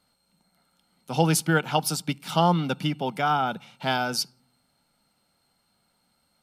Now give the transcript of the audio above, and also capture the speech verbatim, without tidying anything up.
The Holy Spirit helps us become the people God has